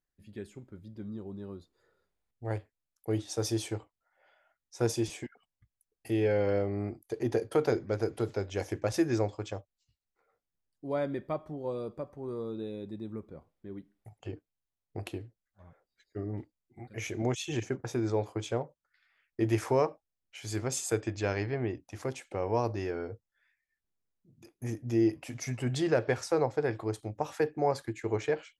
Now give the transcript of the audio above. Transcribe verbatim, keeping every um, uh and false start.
Vérification peut vite devenir onéreuse. Ouais, oui, ça c'est sûr. Ça c'est sûr. Et, euh, t- et t'as- toi, t'as, bah, t'as- toi, t'as déjà fait passer des entretiens. Ouais, mais pas pour, euh, pas pour euh, des, des développeurs. Mais oui. Ok, ok. Voilà. Parce que, mm, Tout à j'ai- fait. moi aussi, j'ai fait passer des entretiens. Et des fois, je sais pas si ça t'est déjà arrivé, mais des fois, tu peux avoir des, euh, des, des- tu, tu te dis, la personne, en fait, elle correspond parfaitement à ce que tu recherches.